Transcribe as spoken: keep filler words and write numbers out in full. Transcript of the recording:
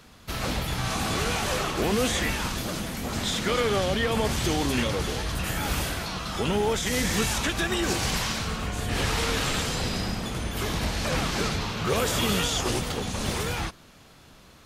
お主、力が有り余っておるならばこのわしにぶつけてみよう。ガシン翔太。